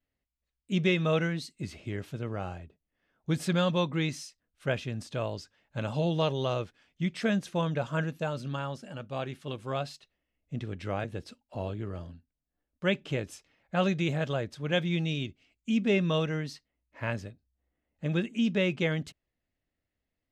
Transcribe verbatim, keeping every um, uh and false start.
eBay Motors is here for the ride. With some elbow grease, fresh installs, and a whole lot of love, you transformed one hundred thousand miles and a body full of rust into a drive that's all your own. Brake kits, L E D headlights, whatever you need, eBay Motors has it. And with eBay Guarantee,